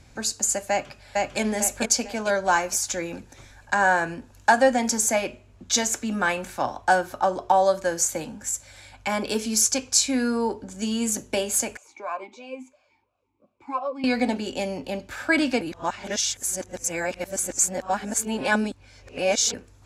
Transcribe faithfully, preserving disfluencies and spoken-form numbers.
super specific in this particular live stream, um, other than to say, just be mindful of all of those things. And if you stick to these basic strategies, probably you're going to be in, in pretty good